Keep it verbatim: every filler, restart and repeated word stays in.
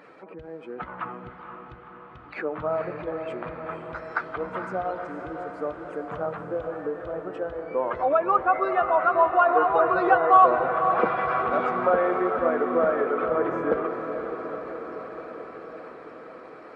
เข้ามาไม่เคยหยุดบนเส้นทางที่ดูสับสนเส้นทางเดินหรือไม่เข้าใจบอกเอาไว้รุ่นครับมืออย่าตกครับผมไว้ว่าบนมืออย่าตกแล้วทำไมไม่ใครหรือใครหรือใครที่เสีย